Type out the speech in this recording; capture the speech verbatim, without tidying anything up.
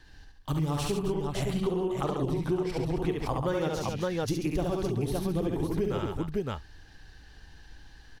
আমি আসন্ন একীকরণ আর অধিগ্রহণ সম্পর্কে ভাবনায় আছি যে এটা হয়তো নিশ্চিতভাবে ঘটবে না ঘটবে না